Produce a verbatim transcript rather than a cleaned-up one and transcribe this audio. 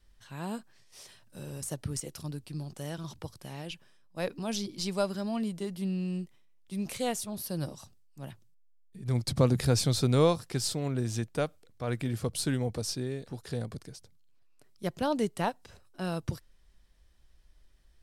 Euh, ça peut aussi être un documentaire, un reportage. Ouais, moi, j'y, j'y vois vraiment l'idée d'une, d'une création sonore. Voilà. Et donc, tu parles de création sonore. Quelles sont les étapes par lesquelles il faut absolument passer pour créer un podcast ? Il y a plein d'étapes euh, pour